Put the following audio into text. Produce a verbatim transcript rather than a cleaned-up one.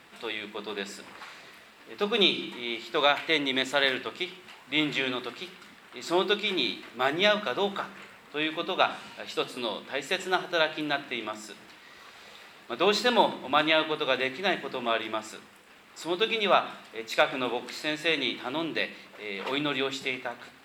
ということです。特に人が天に召されるとき、臨終のとき、その時に間に合うかどうかということが一つの大切な働きになっています。どうしても間に合うことができないこともあります。その時には近くの牧師先生に頼んでお祈りをしていただく、